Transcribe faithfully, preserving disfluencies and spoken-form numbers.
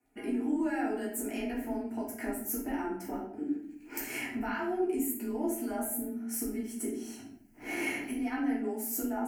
in Ruhe oder zum Ende vom Podcast zu beantworten. Warum ist Loslassen so wichtig? Lerne loszulassen.